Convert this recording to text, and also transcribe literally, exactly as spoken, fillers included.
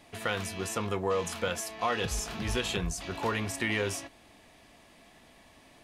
Friends with some of the world's best artists, musicians, recording studios,